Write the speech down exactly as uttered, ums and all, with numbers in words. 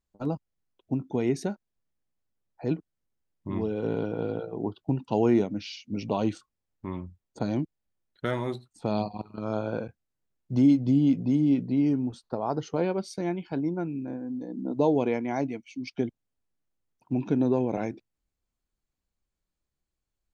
مرحلة تكون كويسة، حلو، و إمم. وتكون قوية مش مش ضعيفة، إمم. فاهم؟ فاهم قصدك. ف دي دي دي دي مستبعدة شوية، بس يعني خلّينا ن ن ندوّر يعني عادي ما فيش مشكلة، ممكن ندوّر عادي.